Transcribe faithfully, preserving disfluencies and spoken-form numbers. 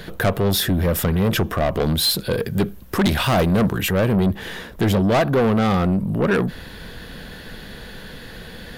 couples who have financial problems, uh, the pretty high numbers, right? I mean, there's a lot going on. What are